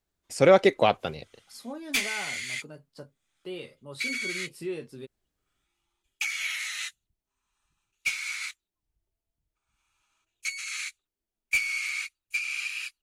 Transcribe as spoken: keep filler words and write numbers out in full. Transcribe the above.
それは結構あったね。そういうのがなくなっちゃって、もうシンプルに強いやつ上。